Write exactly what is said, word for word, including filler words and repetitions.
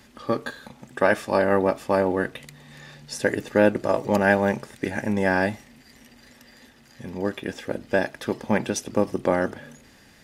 hook, dry fly or wet fly will work. Start your thread about one eye length behind the eye and work your thread back to a point just above the barb.